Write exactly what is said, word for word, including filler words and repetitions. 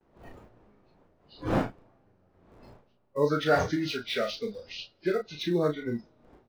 Overdraft fees are just the worst. Get up to two hundred